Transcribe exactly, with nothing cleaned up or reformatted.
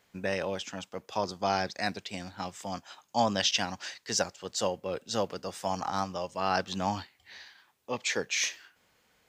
Bay, always trying to spread positive vibes, entertain and have fun on this channel, because that's what it's all about. It's all about the fun and the vibes now. Up church.